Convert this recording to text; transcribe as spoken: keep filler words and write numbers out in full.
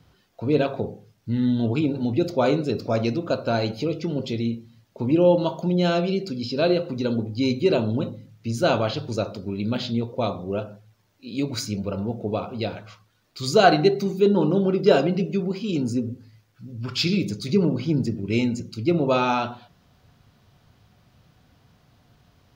kubera ko mu byo twahinze twagiye dukata ikiro cy'umuceri ku biro makumyabiri tugishyira hariya kugira ngo byegeranywe bizabashe kuzatugurira imashini yo kwagura yo gusimbura amaboko yacu. Tuzarinde tuve noneho muri bya bindi by'ubuhinzi buciriritse tujye mu buhinzi burenze, tujye mu ba